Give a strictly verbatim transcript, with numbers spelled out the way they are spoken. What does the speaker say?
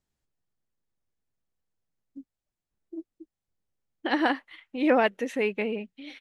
ये बात तो सही कही।